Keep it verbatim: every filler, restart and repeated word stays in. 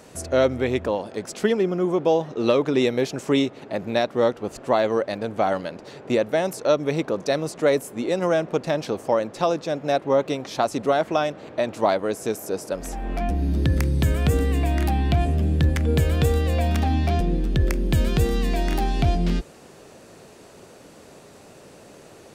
Urban vehicle, extremely maneuverable, locally emission-free and networked with driver and environment. The advanced urban vehicle demonstrates the inherent potential for intelligent networking, chassis driveline and driver assist systems.